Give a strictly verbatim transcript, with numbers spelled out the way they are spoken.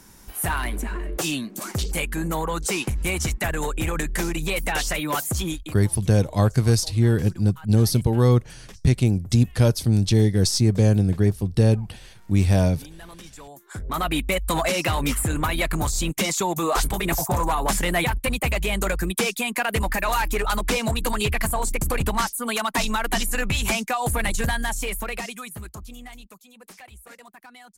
サインインテクノロジーデジタルを彩るクリエイター社員は土 Grateful Dead archivist here at No Simple Road, picking deep cuts from the Jerry Garcia band and the Grateful Dead. We have 学びペットの映画を見つつ毎役も真剣勝負足飛びの心は忘れないやってみたが原動力未経験からでも香川開けるあのペイもみともに絵傘をしてストリートまっすぐの山対丸太にする B 変化をオフェない柔軟なしそれがリズム時に何時にぶつかりそれでも高めを